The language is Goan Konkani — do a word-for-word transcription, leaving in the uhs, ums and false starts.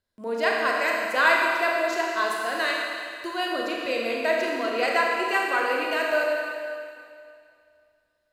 म्हज्या खात्यांत जाय तितले पयशे आसतनाय तुवें म्हजी पेमॅन्टाची मर्यादा कित्याक वाडयली ना तर?